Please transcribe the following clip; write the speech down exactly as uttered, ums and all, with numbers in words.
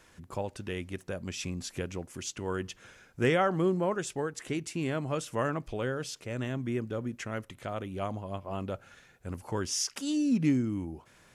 Call today, get that machine scheduled for storage. They are Moon Motorsports, K T M, Husqvarna, Polaris, Can-Am, B M W, Triumph, Ducati, Yamaha, Honda, and of course, Ski-Doo.